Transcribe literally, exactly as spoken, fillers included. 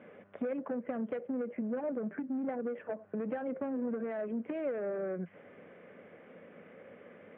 qui, elle, concerne quatre mille étudiants, dont plus de mille R D, je crois. Le dernier point que je voudrais ajouter, euh,